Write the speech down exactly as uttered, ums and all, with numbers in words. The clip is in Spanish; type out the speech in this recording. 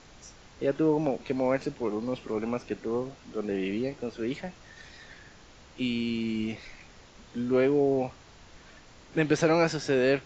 Ella tuvo como que moverse por unos problemas que tuvo donde vivía con su hija. Y luego empezaron a suceder